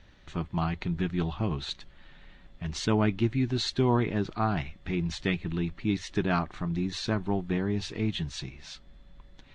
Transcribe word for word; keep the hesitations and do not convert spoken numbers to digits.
of my convivial host, and so I give you the story as I painstakingly pieced it out from these several various agencies.